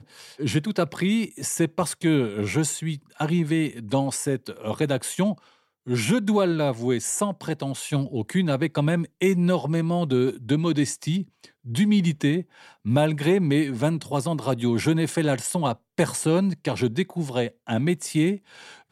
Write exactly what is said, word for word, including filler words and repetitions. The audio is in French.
J'ai tout appris, c'est parce que je suis arrivé dans cette rédaction, je dois l'avouer sans prétention aucune, avec quand même énormément de, de modestie, d'humilité, malgré mes vingt-trois ans de radio. Je n'ai fait la leçon à personne car je découvrais un métier.